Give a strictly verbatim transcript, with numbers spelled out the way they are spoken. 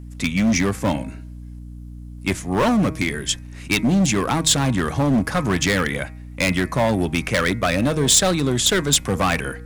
to use your phone. If roam appears, it means you're outside your home coverage area and your call will be carried by another cellular service provider.